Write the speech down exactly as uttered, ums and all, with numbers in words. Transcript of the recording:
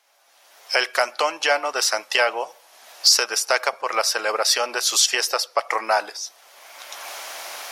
El Cantón Llano de Santiago se destaca por la celebración de sus fiestas patronales.